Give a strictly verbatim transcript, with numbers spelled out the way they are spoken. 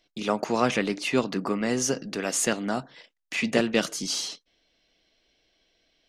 Il encourage la lecture de Gómez de la Serna puis d'Alberti.